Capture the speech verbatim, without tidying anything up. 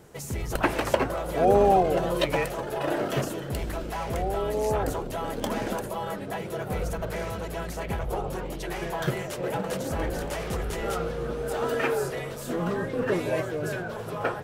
오, 이게. 오.